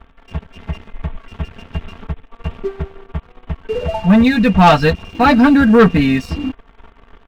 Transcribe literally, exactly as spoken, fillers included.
When you deposit five hundred rupees